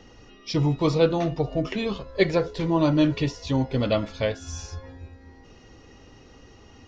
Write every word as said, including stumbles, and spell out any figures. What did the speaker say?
Je vous poserai donc, pour conclure, exactement la même question que Madame Fraysse.